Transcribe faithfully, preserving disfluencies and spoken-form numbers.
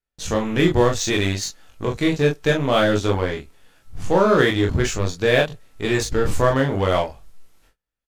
from neighbor cities located ten miles away. For a radio which was dead, it is performing well.